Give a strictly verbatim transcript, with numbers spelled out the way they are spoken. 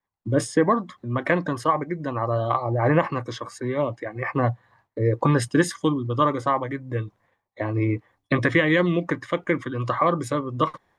بس برضه المكان كان صعب جدا على على- علينا احنا كشخصيات، يعني احنا آه، كنا ستريسفول بدرجة صعبة جدا. يعني انت في ايام ممكن تفكر في الانتحار بسبب الضغط